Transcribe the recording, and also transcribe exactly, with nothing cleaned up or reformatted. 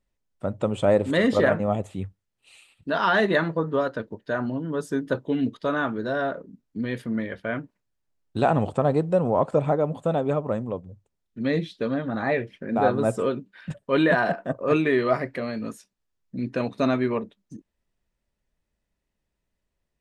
فانت مش عارف ماشي يا تختار انهي عم. واحد فيهم. لا عادي يا عم، خد وقتك وبتاع، المهم بس انت تكون مقتنع بده مية في المية، فاهم؟ لا انا مقتنع جدا، واكتر حاجه مقتنع بيها ابراهيم الابيض. ماشي تمام، انا عارف ده انت، بس عامه. قول. قول لي قول لي واحد كمان بس انت مقتنع بيه برضه.